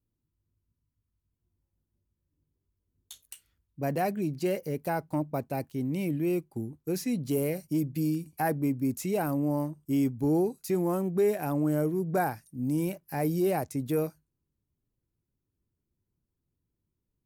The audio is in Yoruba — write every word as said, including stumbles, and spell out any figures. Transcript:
Badagry jẹ́ ẹ̀ka kan pàtàkì ní ìlú Èkó, ó sì jẹ́ ibi agbègbè tí àwọn Èèbó tí wọ́n ń gbé àwọn ẹrú gbà ní ayé àtijọ́.